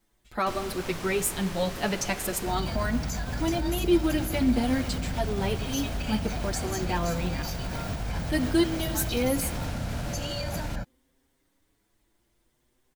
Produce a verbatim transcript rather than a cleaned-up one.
problems with the grace and bulk of a Texas Longhorn, when it maybe would have been better to tread lightly like a porcelain ballerina. The good news is,